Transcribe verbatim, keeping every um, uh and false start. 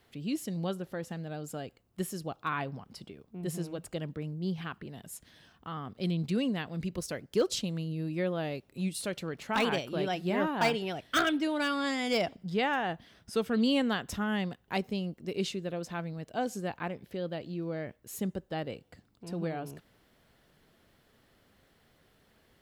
Houston was the first time that I was like, this is what I want to do. Mm-hmm. This is what's going to bring me happiness. Um, and in doing that, when people start guilt shaming you, you're like, you start to retract. Fight it. Like, you're like, yeah. you're fighting. You're like, I'm doing what I want to do. Yeah. So for me in that time, I think the issue that I was having with us is that I didn't feel that you were sympathetic to mm-hmm. where I was